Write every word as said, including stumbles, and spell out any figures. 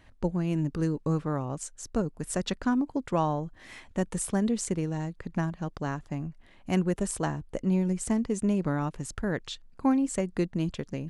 boy in the blue overalls spoke with such a comical drawl that the slender city lad could not help laughing, and with a slap that nearly sent his neighbor off his perch, Corny said good-naturedly,